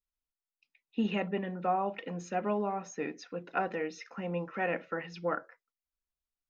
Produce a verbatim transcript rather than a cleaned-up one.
He had been involved in several lawsuits with others claiming credit for his work.